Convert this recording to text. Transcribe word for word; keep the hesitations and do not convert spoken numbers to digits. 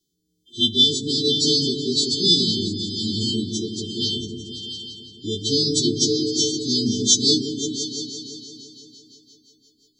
He does not attend the Presbyterian and United Church of God. He attends the church in the state